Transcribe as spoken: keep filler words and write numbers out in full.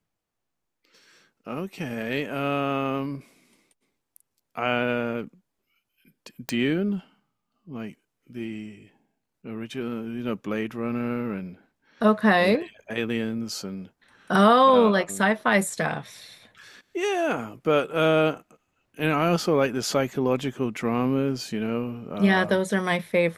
Okay. Um, uh, D- Dune, like the original, you know, Blade Runner and Ali Okay. Aliens and Oh, like um, sci-fi stuff. yeah, but uh, and I also like the psychological dramas, you know. Yeah, Uh, those are my